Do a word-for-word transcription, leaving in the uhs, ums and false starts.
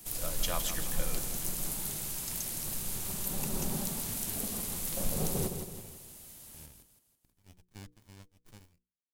uh, JavaScript code.